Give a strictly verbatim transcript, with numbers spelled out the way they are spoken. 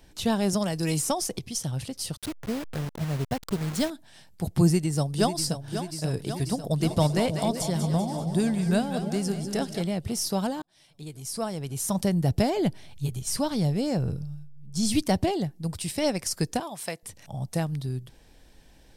Tu as raison, l'adolescence, et puis ça reflète surtout qu'on euh, n'avait pas de comédiens pour poser des ambiances, poser des ambiances euh, et que donc on dépendait entièrement de l'humeur des auditeurs qui allaient appeler ce soir-là. Et il y a des soirs, il y avait des centaines d'appels, il y a des soirs, il y avait euh, dix-huit appels. Donc tu fais avec ce que tu as en fait, en termes de... de